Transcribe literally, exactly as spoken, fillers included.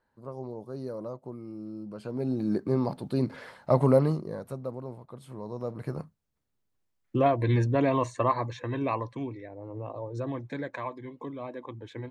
فراخ وملوخية ولا آكل بشاميل الاتنين محطوطين؟ آكل أني يعني تصدق برضه ما فكرتش في الموضوع ده قبل كده. لا، بالنسبة لي أنا الصراحة بشاميل على طول، يعني أنا زي ما قلت لك هقعد اليوم كله قاعد آكل بشاميل.